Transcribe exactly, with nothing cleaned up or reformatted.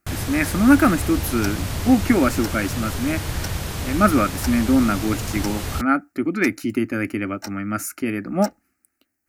ですね。その中の一つを今日は紹介しますね。えまずはですね、どんな五七五かなということで聞いていただければと思いますけれども、